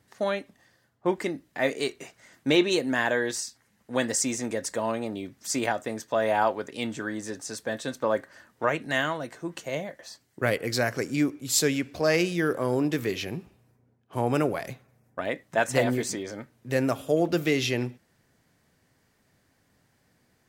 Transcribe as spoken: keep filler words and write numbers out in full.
point. Who can... I, it, maybe it matters when the season gets going and you see how things play out with injuries and suspensions, but like right now, like who cares? Right, exactly. You So you play your own division, home and away. Right, that's then half you, your season. Then the whole division